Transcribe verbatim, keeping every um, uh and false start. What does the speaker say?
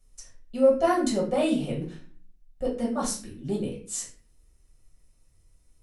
You are bound to obey him, but there must be limits.